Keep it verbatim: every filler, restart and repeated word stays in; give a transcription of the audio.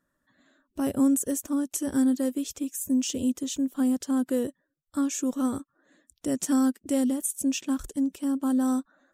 Bei uns ist heute einer der wichtigsten schiitischen Feiertage, Aschura, der Tag der letzten Schlacht in Kerbala,